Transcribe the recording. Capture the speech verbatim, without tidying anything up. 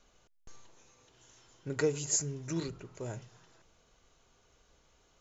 наговицына дура тупая